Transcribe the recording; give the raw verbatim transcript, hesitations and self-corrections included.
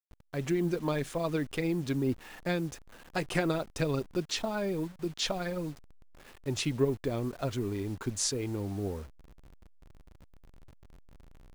I dreamed that my father came to me, and I cannot tell it. The child, the child. And she broke down utterly and could say no more.